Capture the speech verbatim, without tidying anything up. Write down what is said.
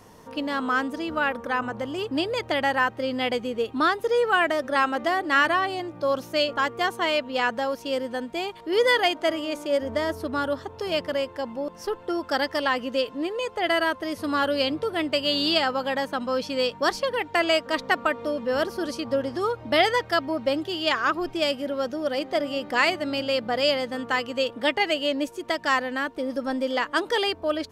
ಮಾಂಜ್ರಿವಾಡ್ ಗ್ರಾಮದಲ್ಲಿ ನಿನ್ನೆ ತಡರಾತ್ರಿ ನಡೆದಿದೆ. ಮಾಂಜ್ರಿವಾಡ್ ಗ್ರಾಮದ ನಾರಾಯಣ್ ತೋರ್ಸೆ, ತಾತ್ಯಾ ಸಾಹೇಬ್ ಯಾದವ್ ಸೇರಿದಂತೆ ವಿವಿಧ ರೈತರಿಗೆ ಸೇರಿದ ಸುಮಾರು ಹತ್ತು ಎಕರೆ ಕಬ್ಬು ಸುಟ್ಟು ಕರಕಲಾಗಿದೆ. ನಿನ್ನೆ ತಡರಾತ್ರಿ ಸುಮಾರು ಎಂಟು ಗಂಟೆಗೆ ಈ ಅವಘಡ ಸಂಭವಿಸಿದೆ. ವರ್ಷಗಟ್ಟಲೆ ಕಷ್ಟಪಟ್ಟು ಬೆವರು ಸುರಿಸಿ ದುಡಿದು ಬೆಳೆದ ಕಬ್ಬು ಬೆಂಕಿಗೆ ಆಹುತಿಯಾಗಿರುವುದು ರೈತರಿಗೆ ಗಾಯದ ಮೇಲೆ ಬರೆ ಎಳೆದಂತಾಗಿದೆ. ಘಟನೆಗೆ ನಿಶ್ಚಿತ ಕಾರಣ ತಿಳಿದು ಬಂದಿಲ್ಲ. ಅಂಕಲೈ ಪೊಲೀಸ್